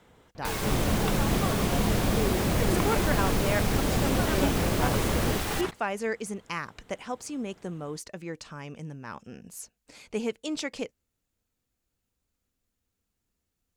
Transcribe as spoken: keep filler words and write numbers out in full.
Die. Support for Out There comes from Peak Visor is an app that helps you make the most of your time in the mountains. They have intricate